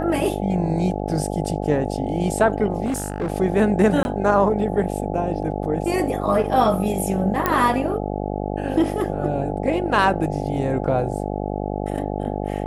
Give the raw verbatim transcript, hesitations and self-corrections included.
Amei. Infinitos Kit Kat. E sabe o que eu fiz? Eu fui vender na, na universidade depois. Olha, ó, visionário. Ah, não ganhei nada de dinheiro quase.